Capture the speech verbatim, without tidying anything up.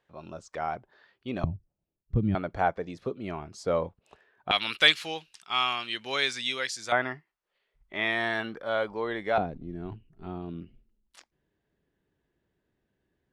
unless God, you know, put me on the path that he's put me on. So um, I'm thankful. Um, your boy is a U X designer, and uh, glory to God, you know. Um,